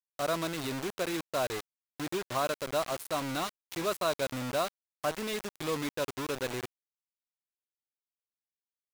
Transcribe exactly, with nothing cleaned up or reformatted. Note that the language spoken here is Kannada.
ಅರಮನೆ ಎಂದು ಕರೆಯುತ್ತಾರೆ. ಇದು ಭಾರತದ ಅಸ್ಸಾಂನ ಶಿವಸಾಗರ್ನಿಂದ ಹದಿನೈದು ಕಿಲೋಮೀಟರ್ ದೂರದಲ್ಲಿರುವ